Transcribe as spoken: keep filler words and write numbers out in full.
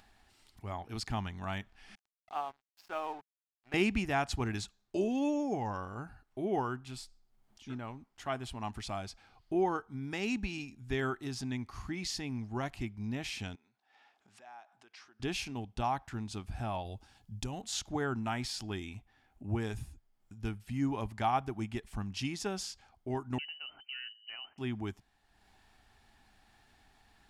Well, it was coming, right? Um, so maybe that's what it is. Or, or just, sure. you know, try this one on for size. Or maybe there is an increasing recognition that the traditional doctrines of hell don't square nicely with the view of God that we get from Jesus, or nor with